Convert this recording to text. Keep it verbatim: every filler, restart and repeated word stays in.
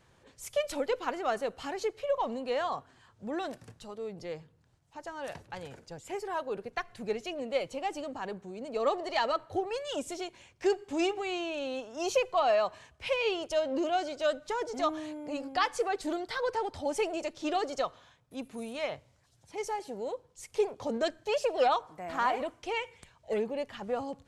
스킨 절대 바르지 마세요. 바르실 필요가 없는 게요. 물론 저도 이제 화장을 아니 저 세수를 하고 이렇게 딱 두 개를 찍는데 제가 지금 바른 부위는 여러분들이 아마 고민이 있으신 그 부위 부위이실 거예요. 패이죠, 늘어지죠, 쪄지죠, 음. 이 까치발 주름 타고 타고 더 생기죠, 길어지죠. 이 부위에 세수하시고 스킨 건너뛰시고요. 네. 다 이렇게 얼굴에 가볍게